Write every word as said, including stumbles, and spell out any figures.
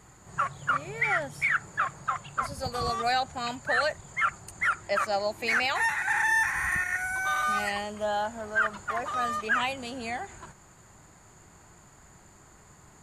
He is. This is a little Royal Palm Pullet. It's a little female. And uh, her little boyfriend's behind me here.